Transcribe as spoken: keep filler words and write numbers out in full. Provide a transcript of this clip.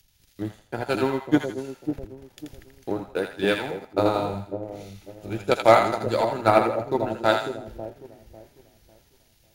Verhandlungen geführt und Erklärung. Äh, Richterfragen haben Sie auch eine Nadel bekommen, das heißt,